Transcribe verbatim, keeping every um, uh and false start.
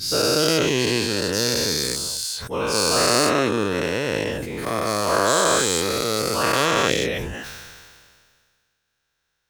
Six was like